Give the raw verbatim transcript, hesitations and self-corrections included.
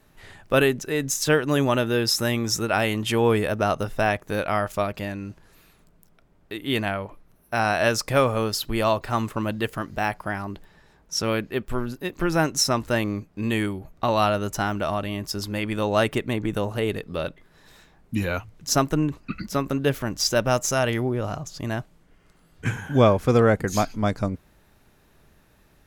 But it's it's certainly one of those things that I enjoy about the fact that our fucking, you know, uh, as co-hosts, we all come from a different background. So it it, pre- it presents something new a lot of the time to audiences. Maybe they'll like it, maybe they'll hate it, but yeah, it's something something different. Step outside of your wheelhouse, you know? Well, for the record, my, my con-